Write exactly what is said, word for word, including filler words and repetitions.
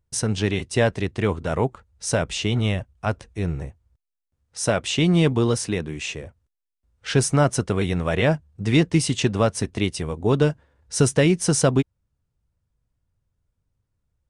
Санджере, театре трех дорог, сообщение от Инны. Сообщение было следующее. шестнадцатого января две тысячи двадцать третьего года состоится событие